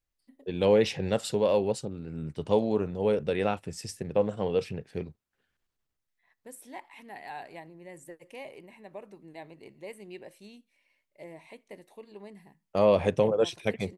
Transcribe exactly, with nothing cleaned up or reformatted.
اللي هو يشحن نفسه بقى، ووصل للتطور ان هو يقدر يلعب في السيستم بتاعه ان احنا ما نقدرش نقفله. بس لا احنا آه، يعني من الذكاء ان احنا برضو بنعمل، لازم يبقى فيه آه، حتة ندخل له منها. اه، حته هو ما يعني ما يقدرش اعتقدش يتحكم